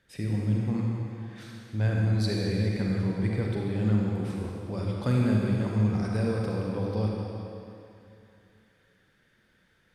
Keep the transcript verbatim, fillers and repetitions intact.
كثير منهم ما أنزل إليك من ربك طغيانا وكفرا وألقينا بينهم العداوة والبغضاء